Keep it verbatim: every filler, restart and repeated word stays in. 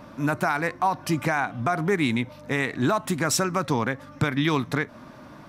Natale Ottica Barberini e l'Ottica Salvatore per gli oltre